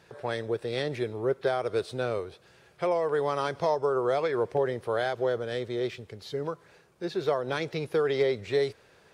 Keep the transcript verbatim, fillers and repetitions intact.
Plane with the engine ripped out of its nose. Hello everyone, I'm Paul Bertorelli reporting for AvWeb and Aviation Consumer. This is our nineteen thirty-eight J